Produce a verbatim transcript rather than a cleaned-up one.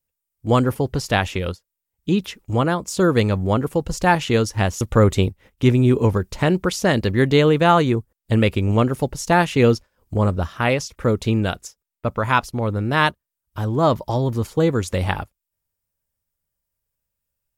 Wonderful Pistachios. Each one ounce serving of Wonderful Pistachios has some protein, giving you over ten percent of your daily value and making Wonderful Pistachios one of the highest protein nuts. But perhaps more than that, I love all of the flavors they have.